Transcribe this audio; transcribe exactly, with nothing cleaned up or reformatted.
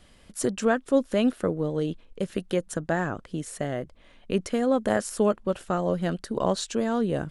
"It's a dreadful thing for Willie if it gets about," he said. "A tale of that sort would follow him to Australia."